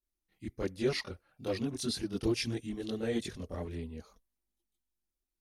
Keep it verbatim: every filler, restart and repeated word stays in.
И поддержка должны быть сосредоточены именно на этих направлениях.